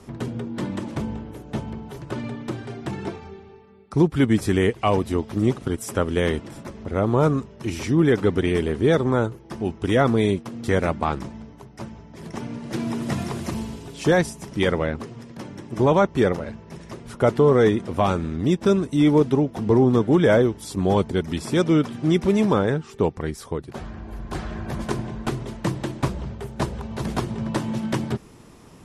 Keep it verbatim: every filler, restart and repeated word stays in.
Клуб любителей аудиокниг представляет роман Жюля Габриэля Верна «Упрямый Керобан». Часть первая. Глава первая, в которой Ван Миттен и его друг Бруно гуляют, смотрят, беседуют, не понимая, что происходит.